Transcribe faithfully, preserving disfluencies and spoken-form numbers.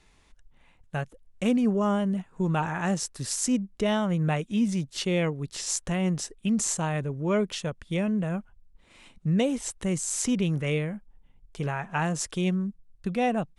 that anyone whom I ask to sit down in my easy chair which stands inside the workshop yonder may stay sitting there till I ask him to get up.